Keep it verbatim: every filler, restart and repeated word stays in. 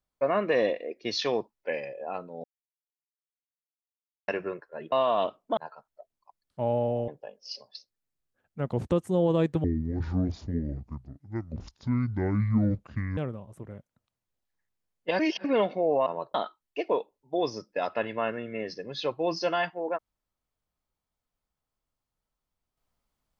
なんで化粧って、あの、やる文化が今、まあ、なかったああ、全体にしました。なんか二つの話題とも面白そうだけど、なんか普通に内容系。なるな、それ。野球部の方は、まあ、結構、坊主って当たり前のイメージで、むしろ坊主じゃない方が